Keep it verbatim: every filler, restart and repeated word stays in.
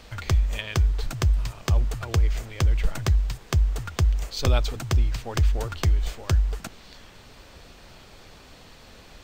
and uh, away from the other track. So that's what the forty-four Q is for.